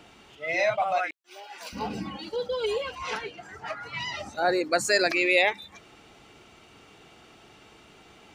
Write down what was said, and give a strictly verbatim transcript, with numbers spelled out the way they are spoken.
सारी बसें लगी हुई है।